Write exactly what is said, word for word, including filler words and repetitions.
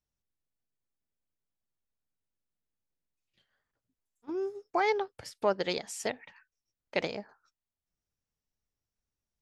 Mm, bueno, pues podría ser, creo.